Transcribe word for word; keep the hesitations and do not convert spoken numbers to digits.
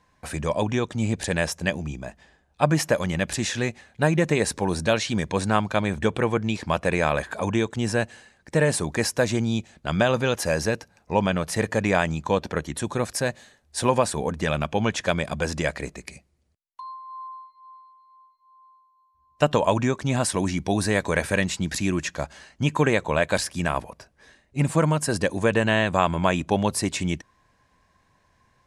Do audioknihy přenést neumíme. Abyste o ně nepřišli, najdete je spolu s dalšími poznámkami v doprovodných materiálech k audioknize, které jsou ke stažení na melville.cz lomeno cirkadiální kód proti cukrovce, slova jsou oddělena pomlčkami a bez diakritiky. Tato audiokniha slouží pouze jako referenční příručka, nikoli jako lékařský návod. Informace zde uvedené vám mají pomoci činit